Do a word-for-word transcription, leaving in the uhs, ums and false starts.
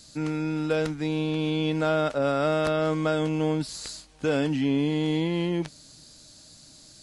الذين آمنوا استجيبوا